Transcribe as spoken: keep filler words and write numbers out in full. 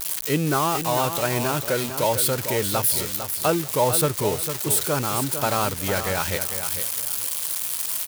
اِنَّا أَعْطَيْنَاكَ الْكَوْثَر کے لفظ الکوثر کو اس کا نام قرار دیا گیا ہے۔